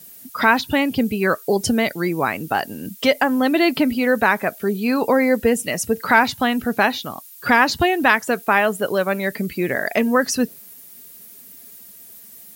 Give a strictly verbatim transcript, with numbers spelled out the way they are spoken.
CrashPlan can be your ultimate rewind button. Get unlimited computer backup for you or your business with CrashPlan Professional. CrashPlan backs up files that live on your computer and works with